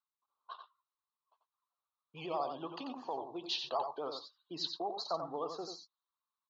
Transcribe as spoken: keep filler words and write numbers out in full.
You are looking for witch doctors, he spoke some verses